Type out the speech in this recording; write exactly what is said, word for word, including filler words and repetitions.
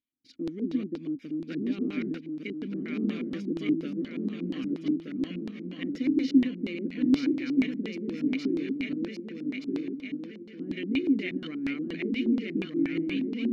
Originally the radar is the radar of the attention of the underneath that right, underneath that right.